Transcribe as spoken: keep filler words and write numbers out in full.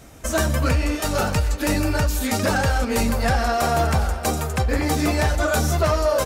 Забыла ты навсегда меня, ведь я простой.